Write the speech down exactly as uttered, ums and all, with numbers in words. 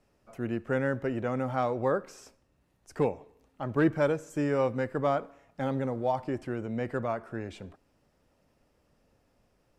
three D printer, but you don't know how it works? It's cool. I'm Bree Pettis, C E O of MakerBot, and I'm going to walk you through the MakerBot creation.